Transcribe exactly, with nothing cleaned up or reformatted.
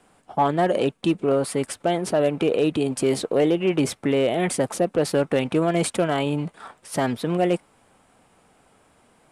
Honor eighty Pro six point seven eight inches O L E D display and success ratio twenty-one is to nine. Samsung Galaxy